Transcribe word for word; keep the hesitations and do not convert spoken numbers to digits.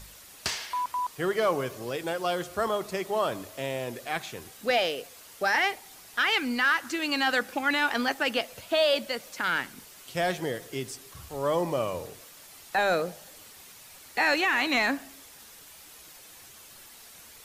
Here we go with Late Night Liars promo, take one, and action. Wait, what? I am not doing another porno unless I get paid this time. Cashmere, it's promo. Oh. Oh, yeah, I know.